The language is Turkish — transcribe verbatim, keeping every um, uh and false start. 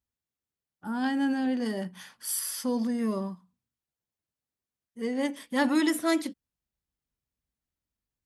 Aynen öyle. Soluyor. Evet. Ya, böyle sanki